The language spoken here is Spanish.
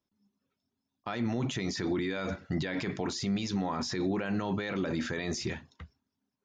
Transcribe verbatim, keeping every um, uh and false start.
Hay mucha inseguridad, ya que por sí mismo asegura no ver la diferencia.